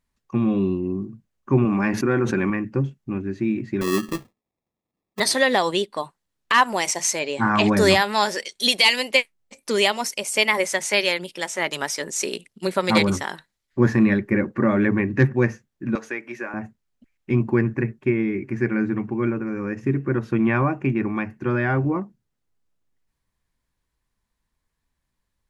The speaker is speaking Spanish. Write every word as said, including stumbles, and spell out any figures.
como un, como un maestro de los elementos. No sé si, si lo ubico. No solo la ubico, amo esa serie. Ah, bueno. Estudiamos, literalmente estudiamos escenas de esa serie en mis clases de animación, sí, muy Ah, bueno. familiarizada. Pues genial, creo. Probablemente, pues, no sé, quizás encuentres que, que se relaciona un poco con lo que debo decir, pero soñaba que yo era un maestro de agua